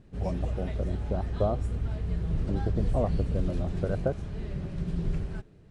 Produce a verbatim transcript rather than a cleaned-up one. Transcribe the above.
vannak konferenciákkal, amiket én alapvetően nagyon szeretek.